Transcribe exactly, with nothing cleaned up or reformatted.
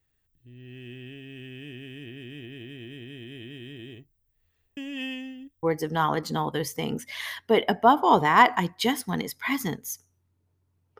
Words of knowledge and all those things. But above all that, I just want his presence.